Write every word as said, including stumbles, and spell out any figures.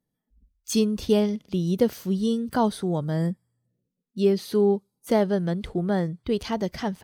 今天礼仪的福音告诉我们，耶稣在问门徒们对他的看法